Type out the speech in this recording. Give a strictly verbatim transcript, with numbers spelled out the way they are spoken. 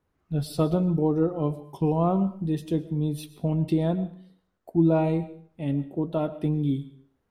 The southern border of Kluang District meets Pontian, Kulai and Kota Tinggi.